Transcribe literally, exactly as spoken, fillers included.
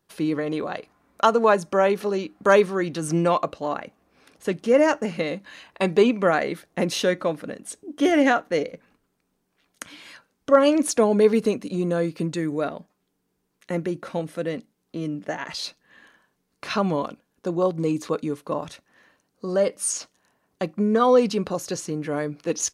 fear anyway. Otherwise, bravery, bravery does not apply. So get out there and be brave and show confidence. Get out there. Brainstorm everything that you know you can do well and be confident in that. Come on, the world needs what you've got. Let's acknowledge imposter syndrome that's